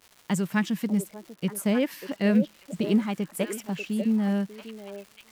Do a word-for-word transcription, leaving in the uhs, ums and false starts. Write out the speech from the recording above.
Also Functional Fitness Itself ähm, beinhaltet sechs verschiedene